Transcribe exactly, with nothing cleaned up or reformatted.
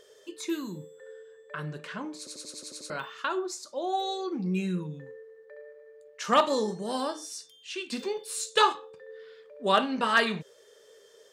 Two, and the council for a house all new. Trouble was, she didn't stop. One by